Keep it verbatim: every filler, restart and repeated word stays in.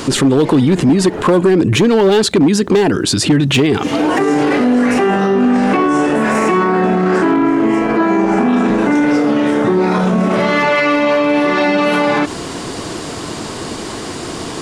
From the local youth music program, Juneau, Alaska Music Matters is here to jam.